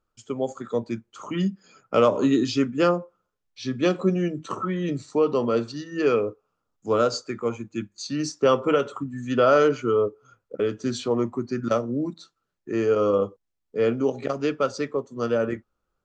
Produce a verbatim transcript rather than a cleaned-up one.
justement fréquenté de truies. Alors, et j'ai bien, j'ai bien connu une truie une fois dans ma vie. euh, voilà, c'était quand j'étais petit. C'était un peu la truie du village. euh, elle était sur le côté de la route et, euh, et elle nous regardait passer quand on allait à l'école.